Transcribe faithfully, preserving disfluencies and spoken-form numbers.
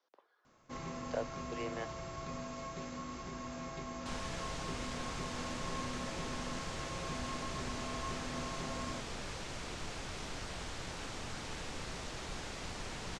Так, время.